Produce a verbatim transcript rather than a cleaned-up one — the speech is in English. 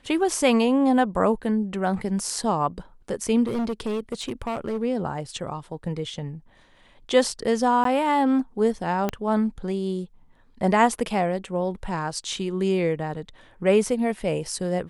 She was singing in a broken, drunken sob that seemed to indicate that she partly realized her awful condition. "Just as I am, without one plea." And as the carriage rolled past, she leered at it, raising her face so that